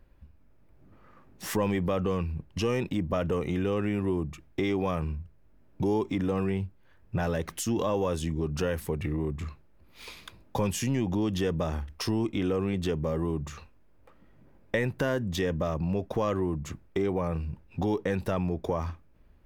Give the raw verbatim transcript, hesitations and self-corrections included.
From Ibadan, join Ibadan-Ilorin Road A one, go Ilorin, na like two hours you go drive for the road. Continue go Jeba through Ilorin-Jeba Road. Enter Jeba Mokwa Road A one, go enter Mokwa.